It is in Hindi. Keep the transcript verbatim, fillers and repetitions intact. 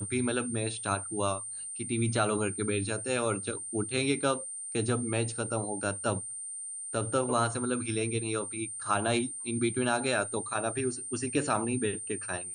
भी मतलब मैच स्टार्ट हुआ कि टीवी चालू करके बैठ जाते हैं, और जब उठेंगे कब कि जब मैच खत्म होगा तब तब तक वहां से मतलब हिलेंगे नहीं। और भी खाना ही इन बिटवीन आ गया तो खाना भी उस, उसी के सामने ही बैठ के खाएंगे।